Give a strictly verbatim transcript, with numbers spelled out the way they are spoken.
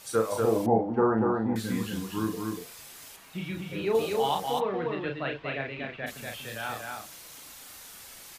So, so well, during, during the season, season was brutal. Did you feel, feel awful, or was it just like they got to keep checking that shit out?